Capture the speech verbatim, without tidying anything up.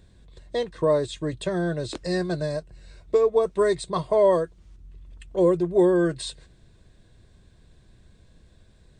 and Christ's return is imminent. But what breaks my heart are the words